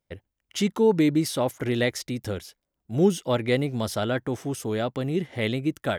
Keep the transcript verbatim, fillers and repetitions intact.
Chicco baby soft relax teethers, Mooz organic masala tofu soya paneer हें लेगीत काड.